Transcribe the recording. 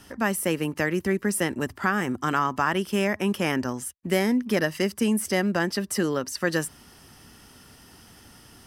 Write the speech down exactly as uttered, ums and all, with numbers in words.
by saving thirty-three percent with Prime on all body care and candles. Then get a fifteen-stem bunch of tulips for just